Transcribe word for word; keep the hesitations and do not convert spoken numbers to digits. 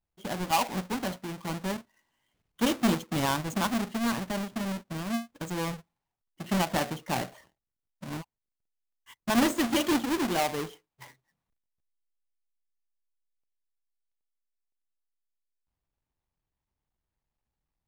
ich also rauf und runter spielen konnte, geht nicht mehr. Das machen die Finger einfach nicht mehr mit. Ne? Also die Fingerfertigkeit. Ja. Man müsste täglich üben, glaube ich.